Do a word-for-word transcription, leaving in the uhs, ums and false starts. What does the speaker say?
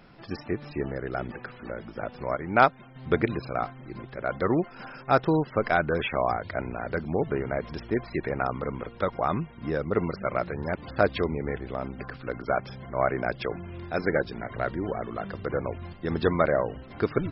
ስቴትስ የሜሪላንድ ክፍለ ግዛት ነዋሪና በግል ሥራ የሚተዳደሩ አቶ ፈቃደ ሸዋቀና ደግሞ በዩናይትድ ስቴትስ የጤና ምርምር ተቋም የምርምር ሰራተኛ፣ እሳቸውም የሜሪላንድ ክፍለ ግዛት ነዋሪ ናቸው። አዘጋጅና አቅራቢው አሉላ ከበደ ነው። የመጀመሪያው ክፍል